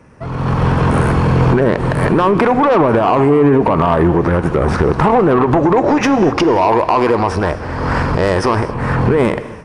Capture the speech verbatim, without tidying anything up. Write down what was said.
ね何キロぐらいまで上げれるかないうことをやってたんですけど、多分ね僕ろくじゅうごキロは上げれますね。えー、その辺ね